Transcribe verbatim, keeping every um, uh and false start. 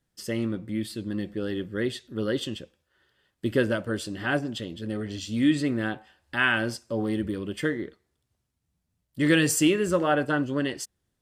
same abusive, manipulative relationship because that person hasn't changed and they were just using that as a way to be able to trigger you. You're going to see this a lot of times when it's